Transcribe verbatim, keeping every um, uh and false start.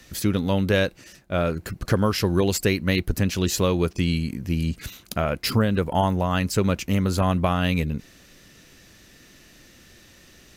student loan debt. Uh, c- commercial real estate may potentially slow with the the uh, trend of online, so much Amazon buying and